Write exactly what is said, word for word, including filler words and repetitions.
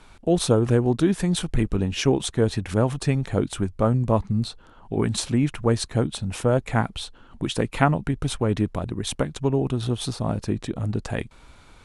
Also, they will do things for people in short-skirted velveteen coats with bone buttons, or in sleeved waistcoats and fur caps, which they cannot be persuaded by the respectable orders of society to undertake.